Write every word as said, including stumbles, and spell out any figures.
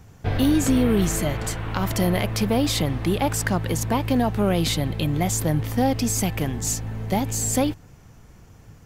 Easy reset. After an activation, the X COP is back in operation in less than thirty seconds. That's safe.